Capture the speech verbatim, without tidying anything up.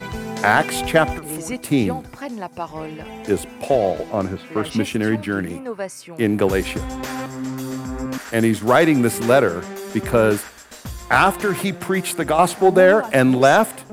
Acts chapter fourteen is Paul on his first missionary journey in Galatia. And he's writing this letter because after he preached the gospel there and left,